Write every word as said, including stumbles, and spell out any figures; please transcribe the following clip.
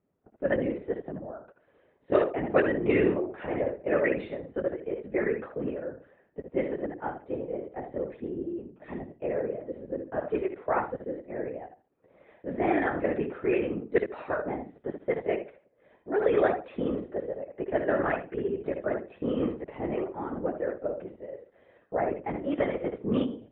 for the new system work. So, and for the new kind of iteration, so that it's very clear that this is an updated S O P kind of area. This is an updated processes area. Then I'm going to be creating department-specific, really like team-specific, because there might be different teams depending on what their focus is, right? And even if it's me,